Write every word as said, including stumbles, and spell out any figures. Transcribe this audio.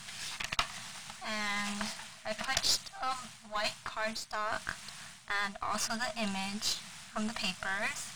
And I punched um, white cardstock and also the image from the papers.